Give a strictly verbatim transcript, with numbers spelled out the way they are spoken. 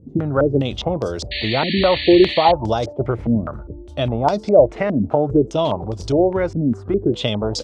two resonate chambers, the I D L forty-five likes to perform, and the I P L ten holds its own with dual resonate speaker chambers